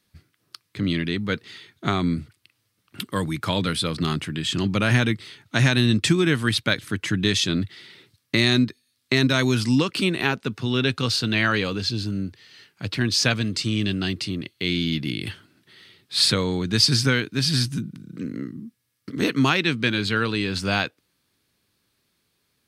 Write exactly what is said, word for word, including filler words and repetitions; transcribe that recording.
community, but um, or we called ourselves non-traditional. But I had a I had an intuitive respect for tradition, and and I was looking at the political scenario. This is in I turned seventeen in nineteen eighty, so this is the this is the. It might have been as early as that